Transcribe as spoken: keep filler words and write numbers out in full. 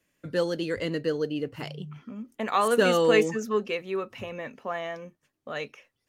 ability or inability to pay. Mm-hmm. And all of so, these places will give you a payment plan. Like,